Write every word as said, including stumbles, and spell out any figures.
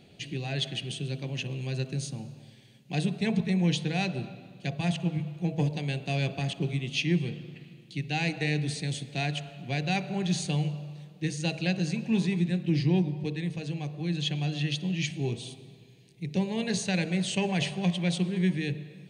os pilares que as pessoas acabam chamando mais atenção. Mas o tempo tem mostrado que a parte comportamental e a parte cognitiva, que dá a ideia do senso tático, vai dar a condição desses atletas, inclusive dentro do jogo, poderem fazer uma coisa chamada gestão de esforço. Então, não necessariamente só o mais forte vai sobreviver.